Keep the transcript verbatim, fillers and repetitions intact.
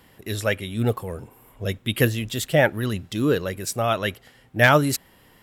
is like a unicorn, like, because you just can't really do it. Like, it's not like now these